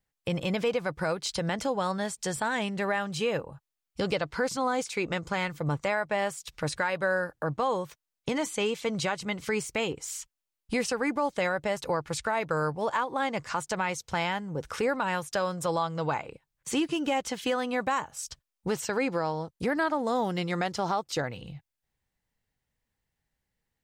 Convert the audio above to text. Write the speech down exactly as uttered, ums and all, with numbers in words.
an innovative approach to mental wellness designed around you. You'll get a personalized treatment plan from a therapist, prescriber, or both in a safe and judgment-free space. Your Cerebral therapist or prescriber will outline a customized plan with clear milestones along the way, so you can get to feeling your best. With Cerebral, you're not alone in your mental health journey.